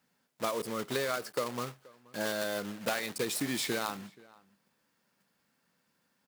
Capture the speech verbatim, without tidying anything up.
bij Automooie Kleren uitgekomen. Um, daarin twee studies gedaan.